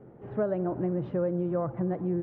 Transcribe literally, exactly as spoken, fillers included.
thrilling opening the show in New York, and that you